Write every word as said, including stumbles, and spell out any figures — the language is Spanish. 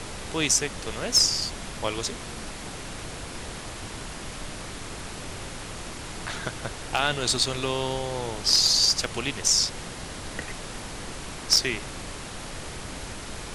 tipo de insecto, ¿no es? O algo así. Ah, no, esos son los chapulines. Sí.